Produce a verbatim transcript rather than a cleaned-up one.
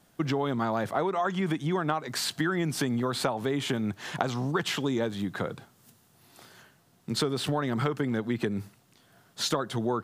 joy in my life, I would argue that you are not experiencing your salvation as richly as you could. And so this morning, I'm hoping that we can start to work